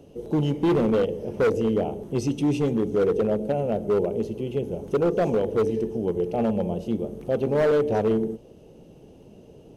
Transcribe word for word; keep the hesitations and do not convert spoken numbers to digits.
ကူညီပေးတဲ့အဖွဲ့အစည်းအရာ institution တွေပြောတယ်ကျွန်တော်ခဏခဏပြောပါ institution ဆိုတာကျွန်တော်တတ်မလို့အဖွဲ့အစည်းတစ်ခုပဲပဲတောင်းတော့မှမရှိပါဘူးကျွန်တော်ကလည်းဒါတွေ